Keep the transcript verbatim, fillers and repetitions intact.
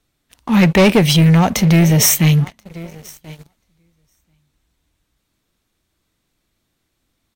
I beg of you not to do this thing.